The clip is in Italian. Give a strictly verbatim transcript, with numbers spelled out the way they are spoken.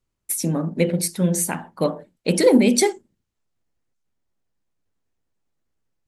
Mi è piaciuto un sacco. E tu invece?